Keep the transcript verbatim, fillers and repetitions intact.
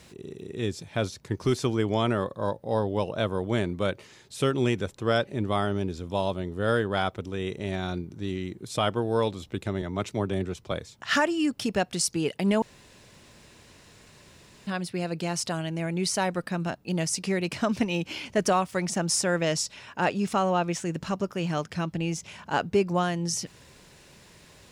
is has conclusively won or, or, or will ever win. But certainly the threat environment is evolving very rapidly, and the cyber world is becoming a much more dangerous place. How do you keep up to speed? I know times we have a guest on and they're a new cyber com- you know, security company that's offering some service. Uh, you follow, obviously, the publicly held companies, uh, big ones.